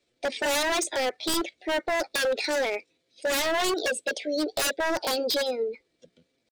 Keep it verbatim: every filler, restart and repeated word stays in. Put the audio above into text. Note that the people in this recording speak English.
The flowers are pink-purple in color. Flowering is between April and June.